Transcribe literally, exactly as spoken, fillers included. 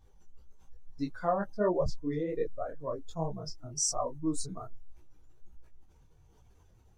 The character was created by Roy Thomas and Saul Buseman.